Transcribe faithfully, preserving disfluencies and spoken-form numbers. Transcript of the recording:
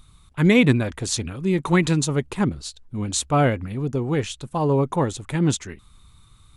I made in that casino the acquaintance of a chemist who inspired me with the wish to follow a course of chemistry.